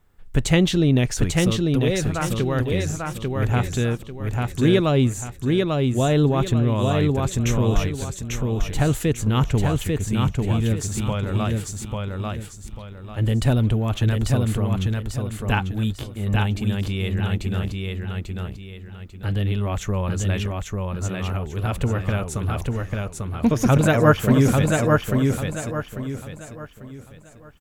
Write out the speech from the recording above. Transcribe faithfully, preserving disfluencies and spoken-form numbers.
Potentially next week. Potentially so next week. Have to work is have to work. We'd have to. We'd have to realize. Realize while watching Raw. While watching Raw. Atrocious. Tell Fitz not to watch. Tell Fitz not to watch. Because spoiler life. Spoiler life. And then tell him to watch an episode. Tell him to watch an episode from that week in nineteen ninety-eight or nineteen ninety-eight or ninety-nine. And then he'll watch Raw. And then he'll watch Raw. And leisure. We'll have to work it out somehow. Have to work it out somehow. How does that work for you? How does that work for you? How does that work for you?